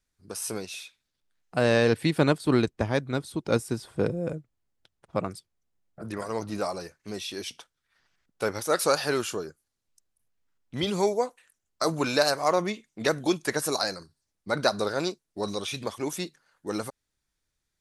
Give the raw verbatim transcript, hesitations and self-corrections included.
بس ماشي. آه، الفيفا نفسه، الاتحاد نفسه تأسس في فرنسا. دي معلومة جديدة عليا، ماشي قشطة. طيب هسألك سؤال حلو شوية. مين هو أول لاعب عربي جاب جون في كأس العالم؟ مجدي عبد الغني ولا رشيد مخلوفي ولا